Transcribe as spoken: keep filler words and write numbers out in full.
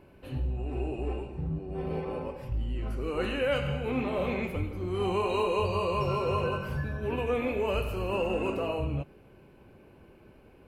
一刻也不能分割，无论我走到哪。